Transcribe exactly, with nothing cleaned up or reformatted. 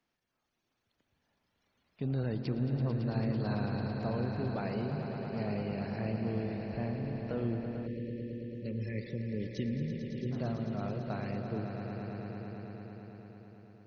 Kính thưa thầy chúng, hôm nay là tối thứ Bảy, ngày hai mươi tháng tư năm hai không một chín. Chúng ta đang ở tại tu